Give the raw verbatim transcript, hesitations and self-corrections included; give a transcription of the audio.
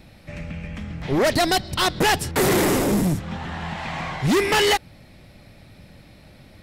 ወደ መጣበት ይመለስ